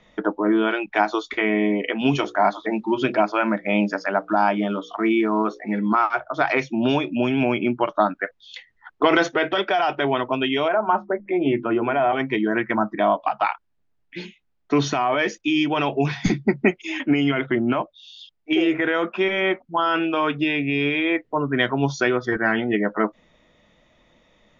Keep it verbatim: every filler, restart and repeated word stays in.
que te puede ayudar en casos que, en muchos casos, incluso en casos de emergencias, en la playa, en los ríos, en el mar. O sea, es muy, muy, muy importante. Con respecto al karate, bueno, cuando yo era más pequeñito, yo me la daba en que yo era el que más tiraba patada, tú sabes, y bueno, un niño al fin, ¿no? Y creo que cuando llegué, cuando tenía como seis o siete años, llegué a